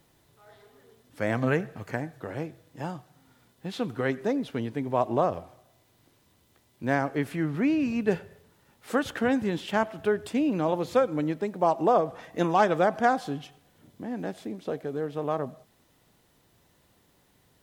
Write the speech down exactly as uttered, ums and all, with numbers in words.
Family. Okay, great. Yeah. There's some great things when you think about love. Now, if you read First Corinthians chapter thirteen, all of a sudden, when you think about love, in light of that passage, man, that seems like a, there's a lot of